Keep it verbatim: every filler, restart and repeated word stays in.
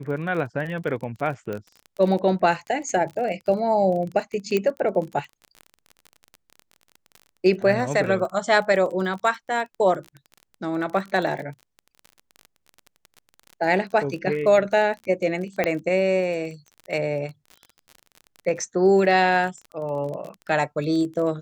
Si fuera una lasaña, pero con pastas. Como con pasta, exacto. Es como un pastichito, pero con pasta. Y Ah, puedes no, hacerlo, pero co- o sea, pero una pasta corta, no una pasta larga. ¿Sabes? Las ok. pasticas cortas que tienen diferentes eh, texturas o caracolitos,